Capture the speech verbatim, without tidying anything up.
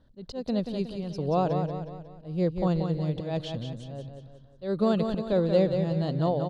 They took in a few cans of water. I hear pointed in their direction and said they were going to cook over there behind that knoll.